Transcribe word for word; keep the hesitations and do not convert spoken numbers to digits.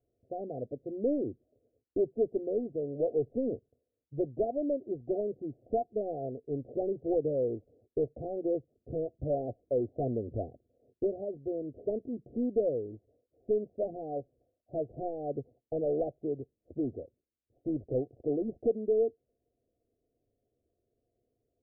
time on it. But to me, it's just amazing what we're seeing. The government is going to shut down in twenty-four days if Congress can't pass a funding cap. It has been twenty-two days since the House has had an elected speaker. Steve Scalise couldn't do it.